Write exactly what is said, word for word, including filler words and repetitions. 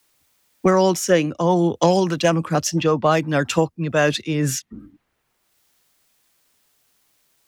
we're all saying, oh, all the Democrats and Joe Biden are talking about is